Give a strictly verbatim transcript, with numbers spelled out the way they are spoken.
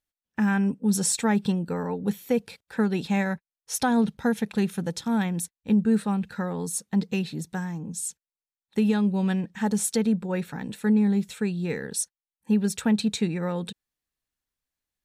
Anne was a striking girl with thick, curly hair, styled perfectly for the times in bouffant curls and eighties bangs. The young woman had a steady boyfriend for nearly three years. He was twenty-two-year-old